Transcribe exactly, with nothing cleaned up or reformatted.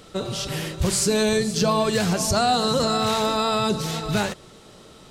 حسین جای حسن و